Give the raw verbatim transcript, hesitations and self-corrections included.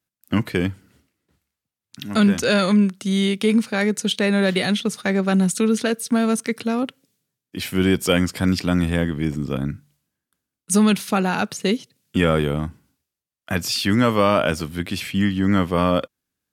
Okay. okay. Und äh, um die Gegenfrage zu stellen oder die Anschlussfrage, wann hast du das letzte Mal was geklaut? Ich würde jetzt sagen, es kann nicht lange her gewesen sein. So mit voller Absicht? Ja, ja. Als ich jünger war, also wirklich viel jünger war,